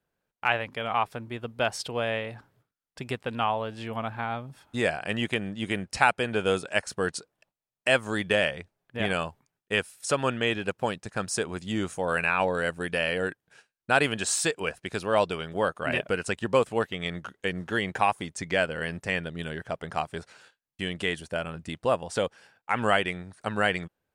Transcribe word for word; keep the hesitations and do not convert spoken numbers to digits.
I think, can often be the best way to get the knowledge you want to have. Yeah, and you can you can tap into those experts every day. Yeah. You know, if someone made it a point to come sit with you for an hour every day, or not even just sit with, because we're all doing work, right? Yeah. But it's like you're both working in in green coffee together in tandem. You know, your cup and coffee is, you engage with that on a deep level. So I'm writing I'm writing